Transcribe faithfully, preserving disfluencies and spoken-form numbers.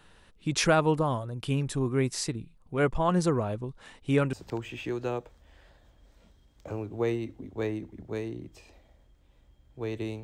He traveled on and came to a great city, where upon his arrival, he under- Satoshi showed up, and we wait, we wait, we wait, waiting.